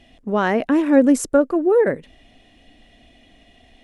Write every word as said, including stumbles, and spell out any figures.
Why, I hardly spoke a word.